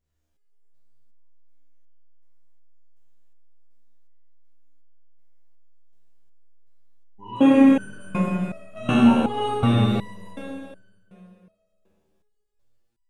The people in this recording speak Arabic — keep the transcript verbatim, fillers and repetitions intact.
والله